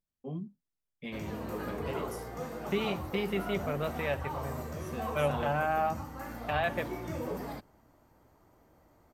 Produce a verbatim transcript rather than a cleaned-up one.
boom en los bacterias. Sí, sí, sí, sí, por dos días, sí, lo mismo. Se Pero sale. cada, cada efecto